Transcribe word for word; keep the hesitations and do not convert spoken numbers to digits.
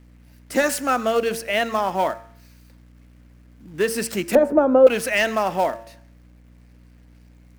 Test my motives and my heart. This is key. Test my motives and my heart.